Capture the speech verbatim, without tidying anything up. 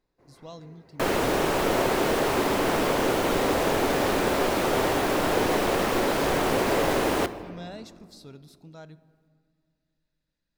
Visual e multimédia. Uma ex-professora do secundário